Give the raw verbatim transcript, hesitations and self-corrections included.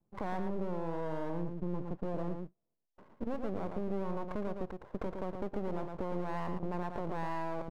comodo un fumatore. Io vedo quindi una cosa che succede della storia narrata da